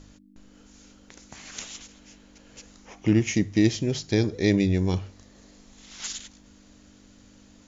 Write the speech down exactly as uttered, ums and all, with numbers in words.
включи песню стэн эминема